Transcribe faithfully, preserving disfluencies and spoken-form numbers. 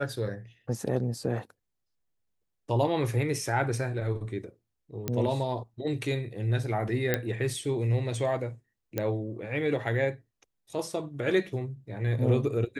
لك سؤال. اسألني سؤال. طالما مفاهيم السعادة سهلة أوي كده، ماشي. وطالما ممكن الناس العادية يحسوا إن هم سعداء لو عملوا حاجات خاصة بعيلتهم، يعني رضا مم. رضا